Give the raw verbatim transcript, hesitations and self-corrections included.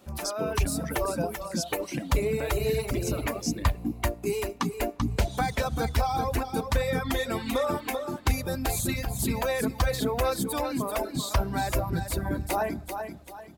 z poruszenia żelaznych, z poruszenia pewnych zaraznych. Back up the car with the bare minimum. Leaving the city where the pressure was too much. Sunrise on the turnpike.